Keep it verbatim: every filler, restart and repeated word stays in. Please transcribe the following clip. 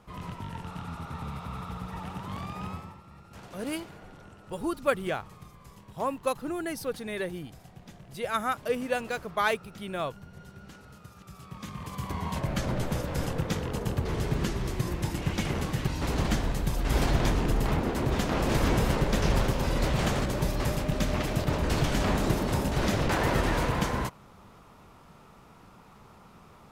अरे बहुत बढ़िया! हम कखनो नहि सोचने रही जे अहाँ एहि रङ्गक बाइक कीनब।